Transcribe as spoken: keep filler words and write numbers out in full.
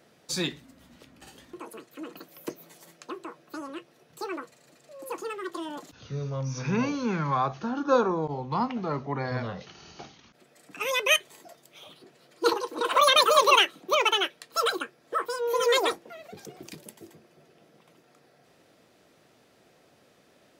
しい。きゅうまんぶん。せんえんは当たるだろう。なんだよこれ。